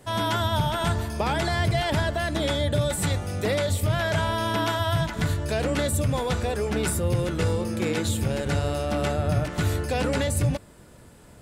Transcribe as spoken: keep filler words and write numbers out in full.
ಬಾಳೆಗೆ ಹದ ನೀಡೋ ಸಿದ್ದೇಶ್ವರ ಕರುಣೆ ಸುಮವ ಕರುಣಿಸೋ ಲೋಕೇಶ್ವರ ಕರುಣೆ ಸುಮ